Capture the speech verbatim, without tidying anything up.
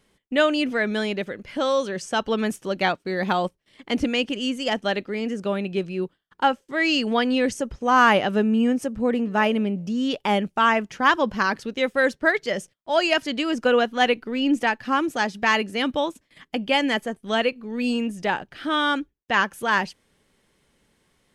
No need for a million different pills or supplements to look out for your health. And to make it easy, Athletic Greens is going to give you a free one-year supply of immune-supporting vitamin D and five travel packs with your first purchase. All you have to do is go to athleticgreens.com slash bad examples. Again, that's athleticgreens.com backslash